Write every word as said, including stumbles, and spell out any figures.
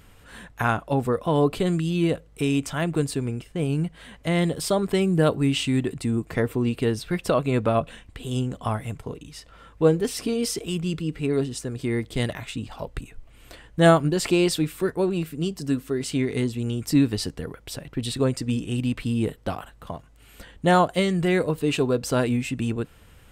Uh, overall can be a time-consuming thing and something that we should do carefully because we're talking about paying our employees. Well, in this case, A D P payroll system here can actually help you. Now, in this case, we what we need to do first here is we need to visit their website, which is going to be A D P dot com. Now, in their official website, you should be able